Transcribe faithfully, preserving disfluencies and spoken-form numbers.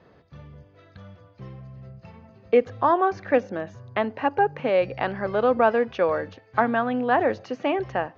It's almost Christmas, and Peppa Pig and her little brother George are mailing letters to Santa.